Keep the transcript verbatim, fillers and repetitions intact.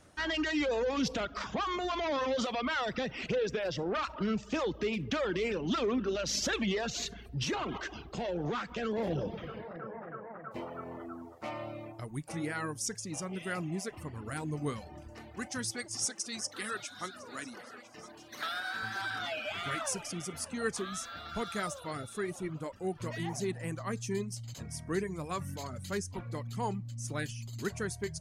Planning to use to crumble the morals of America is this rotten, filthy, dirty, lewd, lascivious junk called rock and roll. A weekly hour of sixties underground music from around the world. Retrospect sixties Garage Punk Radio. Great sixties obscurities, podcast via free f m dot org dot n z and iTunes, and spreading the love via facebook dot com slash retrospect